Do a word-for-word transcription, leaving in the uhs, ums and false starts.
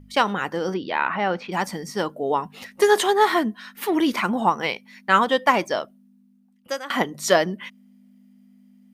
像马德里啊，还有其他城市的国王，真的穿得很富丽堂皇欸，然后就带着真的很真